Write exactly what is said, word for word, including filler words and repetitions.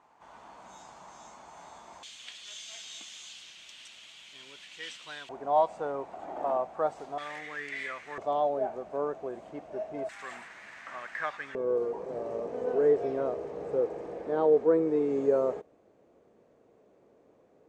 And with the case clamp, we can also uh, press it not only uh, horizontally but vertically to keep the piece from uh, cupping or uh, raising up. So now we'll bring the uh,